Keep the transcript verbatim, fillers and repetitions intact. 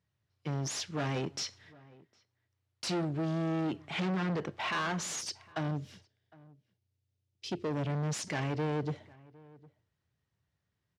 is right? Do we hang on to the past of people that are misguided